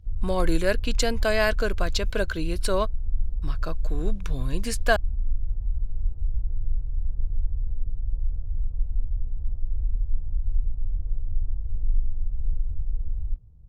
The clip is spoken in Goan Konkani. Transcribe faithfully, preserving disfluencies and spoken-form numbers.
मॉड्यूलर किचन तयार करपाचे प्रक्रियेचो म्हाका खूब भंय दिसता.